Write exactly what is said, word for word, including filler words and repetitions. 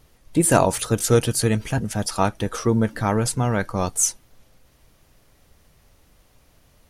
Dieser Auftritt führte zu dem Plattenvertrag der Crew mit Charisma Records.